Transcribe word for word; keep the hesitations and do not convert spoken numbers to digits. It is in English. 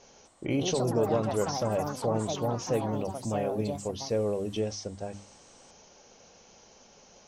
Each oligoid underside forms one segment of myelin for several adjacent axons.